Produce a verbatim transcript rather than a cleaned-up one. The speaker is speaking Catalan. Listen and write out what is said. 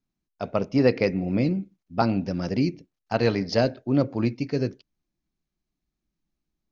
A partir d'aquest moment, Banc de Madrid ha realitzat una política d'adquisició.